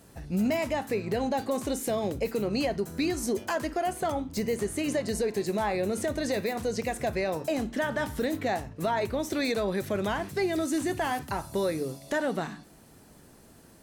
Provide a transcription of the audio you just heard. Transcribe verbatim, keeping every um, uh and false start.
Mega Feirão da Construção. Economia do piso à decoração. De dezesseis a dezoito de maio no Centro de Eventos de Cascavel. Entrada franca. Vai construir ou reformar? Venha nos visitar. Apoio Tarobá.